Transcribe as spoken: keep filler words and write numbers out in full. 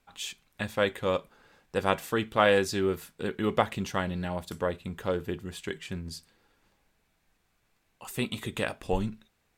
F A Cup. They've had three players who have who are back in training now after breaking COVID restrictions. I think you could get a point